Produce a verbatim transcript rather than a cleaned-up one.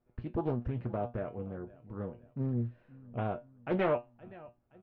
People don't think about that when they're brewing. Mm. Uh, I know. I know.